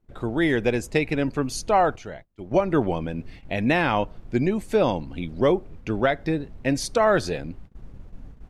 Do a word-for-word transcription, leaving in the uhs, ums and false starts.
career that has taken him from Star Trek to Wonder Woman, and now the new film he wrote, directed, and stars in,